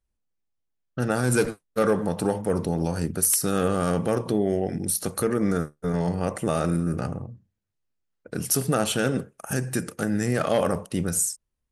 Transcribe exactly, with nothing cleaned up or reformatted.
انا عايز اجرب مطروح برضو والله، بس آه، برضو مستقر ان هطلع ال- السخنة عشان حتة ان هي اقرب دي بس.